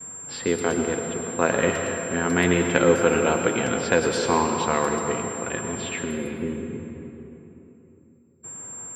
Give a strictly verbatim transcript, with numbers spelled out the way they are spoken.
See if I can get it to play. Yeah, I may need to open it up again. It says a song is already being played. Let's try.